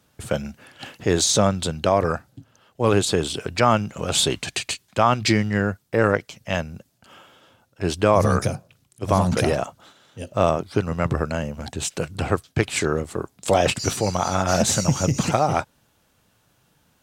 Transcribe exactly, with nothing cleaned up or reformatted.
and his sons and daughter. Well, it says John, let's see, Don Junior, Eric, and his daughter. Ivanka. Ivanka, Ivanka. yeah. Yep. Uh, couldn't remember her name. I just uh, her picture of her flashed before my eyes, and I'm like, ah.